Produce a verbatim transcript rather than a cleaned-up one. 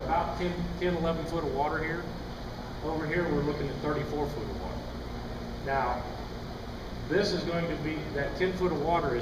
About ten, eleven foot of water here. Over here we're looking at thirty-four foot of water. Now, this is going to be, that ten foot of water is